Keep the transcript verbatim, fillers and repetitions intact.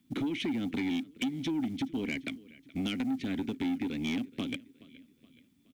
ഘോഷയാത്രയിൽ ഇഞ്ചോടിഞ്ച് പോരാട്ടം. നടന ചാരുത പെയ്തിറങ്ങിയ പക.